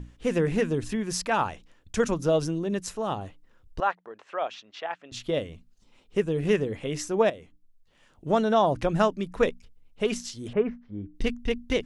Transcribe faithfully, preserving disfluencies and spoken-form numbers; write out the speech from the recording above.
Hither, hither, through the sky, turtle-doves and linnets fly, blackbird, thrush, and chaffinch gay. Hither, hither, haste away. One and all, come help me quick. Haste ye, haste ye, pick, pick, pick.